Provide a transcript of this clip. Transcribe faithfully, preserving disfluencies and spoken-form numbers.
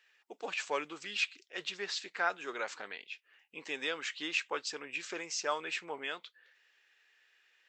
O portfólio do V I S C é diversificado geograficamente. Entendemos que este pode ser um diferencial neste momento